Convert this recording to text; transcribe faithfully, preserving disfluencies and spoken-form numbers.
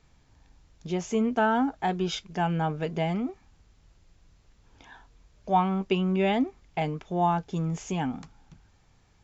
Jacintha Abisheganaden, Hwang Peng Yuan and Phua Kin Siang.